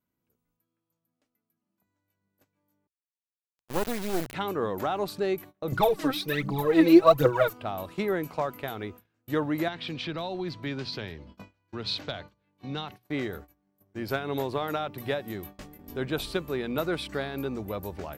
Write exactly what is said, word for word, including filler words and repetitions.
Whether you encounter a rattlesnake, a gopher snake, or any other reptile here in Clark County, your reaction should always be the same. Respect, not fear. These animals aren't out to get you. They're just simply another strand in the web of life.